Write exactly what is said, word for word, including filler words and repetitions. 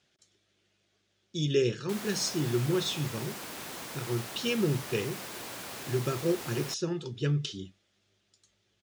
Il est remplacé le mois suivant par un Piémontais, le baron Alexandre Bianchi.